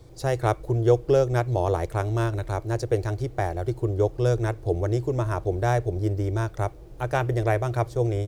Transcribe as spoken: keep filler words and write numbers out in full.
ใช่ครับคุณยกเลิกนัดหมอหลายครั้งมากนะครับน่าจะเป็นครั้งที่แปดแล้วที่คุณยกเลิกนัดผมวันนี้คุณมาหาผมได้ผมยินดีมากครับอาการเป็นอย่างไรบ้างครับช่วงนี้